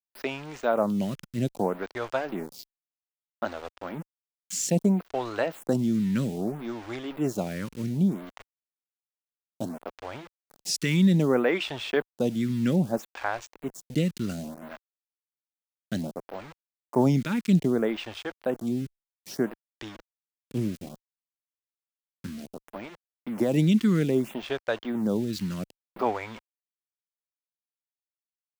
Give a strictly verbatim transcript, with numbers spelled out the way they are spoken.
things that are not in accord with your values. Another point, setting for less than you know you really desire or need. Another point, staying in a relationship that you know has passed its deadline. Another point, going back into a relationship that you should be over. Another point, getting into a relationship that you know is not going